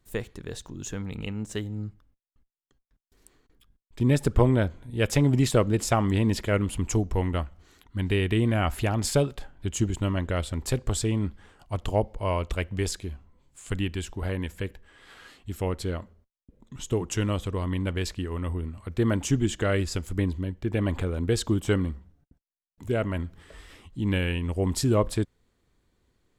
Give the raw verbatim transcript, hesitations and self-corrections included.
fægtevæskeudsømning inden scenen. De næste punkter, jeg tænker, vi lige står op lidt sammen. Vi har egentlig skrevet dem som to punkter. Men det, det ene er at fjerne salt. Det er typisk noget, man gør sådan tæt på scenen. Og drop og drikke væske, fordi det skulle have en effekt i forhold til at stå tyndere, så du har mindre væske i underhuden. Og det, man typisk gør i som forbindelse med, det er det, man kalder en væskeudtømning. Det er, at man i en, en rum tid op til